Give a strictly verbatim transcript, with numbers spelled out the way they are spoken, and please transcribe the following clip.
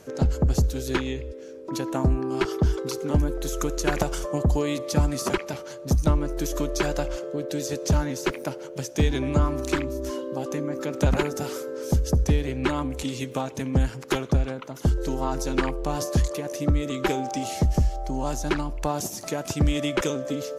बस तुझे ये जताऊंगा जितना मैं तुझको चाहता वो कोई जा नहीं सकता, जितना मैं तुझको चाहता कोई तुझे चाह नहीं सकता। बस तेरे नाम की बातें मैं करता रहता, तेरे नाम की ही बातें मैं करता रहता। तू आ जाना पास, क्या थी मेरी गलती, तू आ जाना पास, क्या थी मेरी गलती।